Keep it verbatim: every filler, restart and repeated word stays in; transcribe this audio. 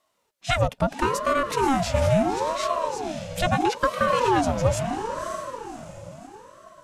Život podcastera přináší nejrůznější věci, třeba když kontroluje názov hostů.